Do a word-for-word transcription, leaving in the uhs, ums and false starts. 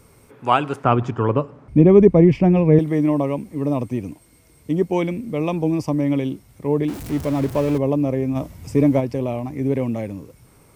Valve സ്ഥാപിച്ചിട്ടുള്ളത്. നിരവധി പരീക്ഷണങ്ങൾ railway ഇതിനോടകം ഇവിടെ നടത്തിയിരുന്നു. എങ്കിൽ പോലും വെള്ളം പൊങ്ങുന്ന സമയങ്ങളിൽ റോഡിൽ ഈ പറഞ്ഞ അടിപ്പാതകളിൽ വെള്ളം നിറയുന്ന സ്ഥിരം കാഴ്ചകളാണ് ഇതുവരെ ഉണ്ടായിരുന്നത്.